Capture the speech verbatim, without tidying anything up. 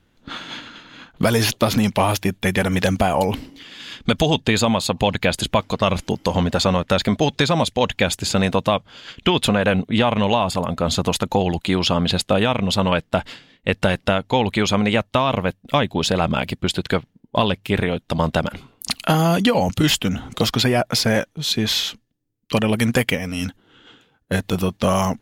välissä taas niin pahasti, että ei tiedä miten päin olla. Me puhuttiin samassa podcastissa, pakko tarttua tuohon, mitä sanoit äsken. Me puhuttiin samassa podcastissa niin tota, Duutsoneiden Jarno Laasalan kanssa tuosta koulukiusaamisesta. Jarno sanoi, että, että, että koulukiusaaminen jättää arvet aikuiselämääkin. Pystytkö allekirjoittamaan tämän? Ää, joo, pystyn, koska se, se siis todellakin tekee niin. Että tota,